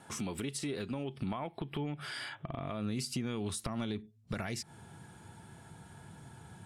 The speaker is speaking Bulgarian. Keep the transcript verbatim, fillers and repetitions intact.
в Маврици, едно от малкото а, наистина останали райски